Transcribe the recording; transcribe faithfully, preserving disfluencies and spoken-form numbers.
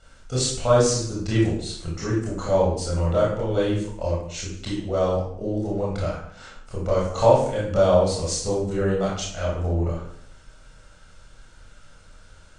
This place is the devil's for dreadful colds, and I don't believe I should get well all the winter, for both cough and bowels are still very much out of order.